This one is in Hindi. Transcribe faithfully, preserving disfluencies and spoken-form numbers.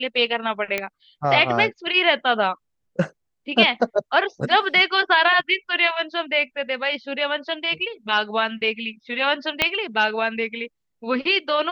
लिए पे करना पड़ेगा। हाँ हाँ। सेटमैक्स फ्री रहता था। ठीक है। और जब देखो सारा दिन सूर्यवंशम देखते थे भाई, सूर्यवंशम देख ली बागवान देख ली, सूर्यवंशम देख ली बागवान देख ली। वही दोनों